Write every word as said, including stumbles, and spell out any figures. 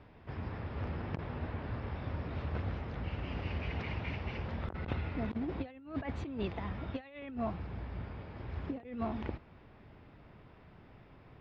여기는 열무밭입니다. 열무, 열무.